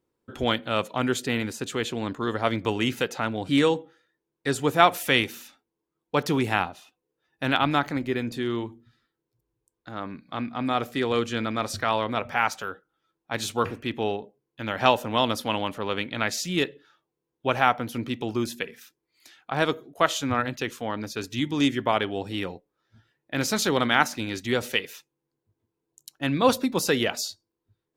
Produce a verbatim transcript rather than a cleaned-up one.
point of understanding the situation will improve or having belief that time will heal is without faith, what do we have? And I'm not going to get into, um, I'm, I'm not a theologian, I'm not a scholar, I'm not a pastor. I just work with people in their health and wellness one-on-one for a living. And I see it, what happens when people lose faith. I have a question in our intake form that says, do you believe your body will heal? And essentially what I'm asking is, do you have faith? And most people say yes.